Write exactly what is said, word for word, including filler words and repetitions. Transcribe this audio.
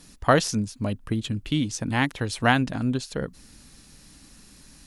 Parsons might preach on peace, and actors rant and disturb.